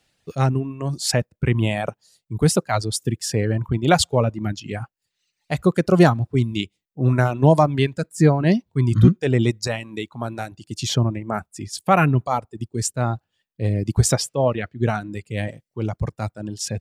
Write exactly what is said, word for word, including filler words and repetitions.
hanno un set Premiere, in questo caso Strixhaven, quindi la scuola di magia. Ecco che troviamo quindi una nuova ambientazione, quindi mm-hmm. tutte le leggende, i comandanti che ci sono nei mazzi faranno parte di questa, eh, di questa storia più grande che è quella portata nel set